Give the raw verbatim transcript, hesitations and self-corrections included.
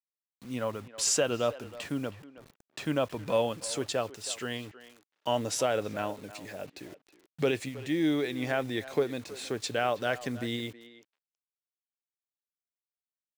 you know, to set it up and tune up, tune up a bow and switch out the string on the side of the mountain if you had to. But if you do and you have the equipment to switch it out, that can be